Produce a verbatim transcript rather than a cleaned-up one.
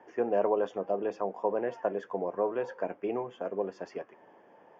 de árboles notables aún jóvenes tales como robles, carpinus, árboles asiáticos.